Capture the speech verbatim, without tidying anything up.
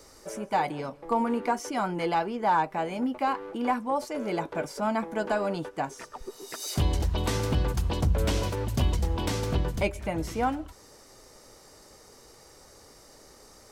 Universitario, comunicación de la vida académica y las voces de las personas protagonistas. Extensión